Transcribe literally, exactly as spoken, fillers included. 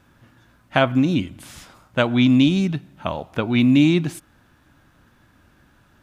have needs, that we need help, that we need